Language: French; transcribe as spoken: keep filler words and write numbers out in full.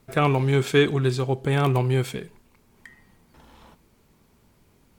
Les Américains l'ont mieux fait ou les Européens l'ont mieux fait.